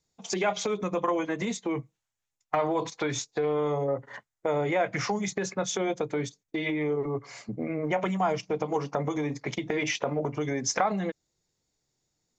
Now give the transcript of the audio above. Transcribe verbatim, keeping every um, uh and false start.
Я абсолютно добровольно действую. А вот, то есть э, э, я пишу, естественно, все это, то есть и э, я понимаю, что это может там выглядеть, какие-то вещи там могут выглядеть странными.